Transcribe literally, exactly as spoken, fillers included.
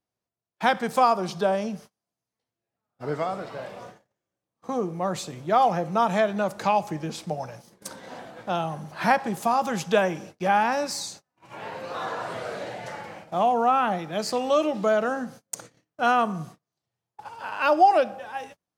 Happy Father's Day. Happy Father's Day. Whew, mercy. Y'all have not had enough coffee this morning. Um, happy Father's Day, guys. Happy Father's Day. All right, that's a little better. Um, I want to,